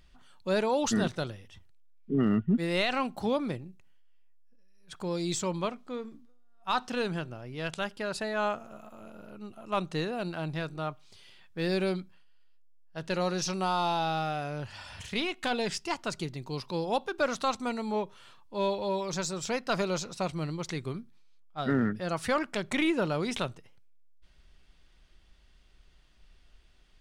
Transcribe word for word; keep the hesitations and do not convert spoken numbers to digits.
og eru ósnertalegir mm. við erum komin sko í svo mörgum atriðum hérna, ég ætla ekki að segja landið en, en hérna við erum þetta er orðið svona hrikaleg stéttaskipting og sko opinberum starfsmönnum og, og, og sveitafélags starfsmönnum og slíkum að mm. er að fjölga gríðarlega á Íslandi